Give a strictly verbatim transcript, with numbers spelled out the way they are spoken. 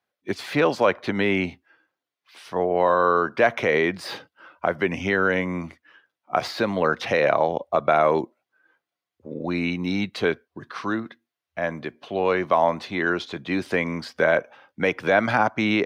it feels like to me for decades, I've been hearing a similar tale about we need to recruit and deploy volunteers to do things that make them happy